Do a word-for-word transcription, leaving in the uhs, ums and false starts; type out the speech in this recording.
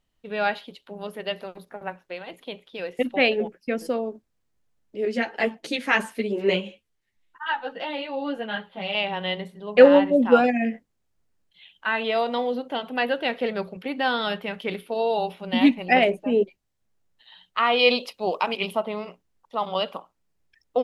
Eu acho que, tipo, você deve ter uns casacos bem mais quentes que eu, esses Eu tenho, popons. porque eu sou. Eu já. Aqui faz frio, né? Ah, você aí usa na serra, né? Nesses Eu lugares e uso, tal. é. Aí eu não uso tanto, mas eu tenho aquele meu compridão, eu tenho aquele fofo, né? Aquele da É, sim. sexta-feira. Aí ele, tipo, amiga, ele só tem um, sei lá, um moletom.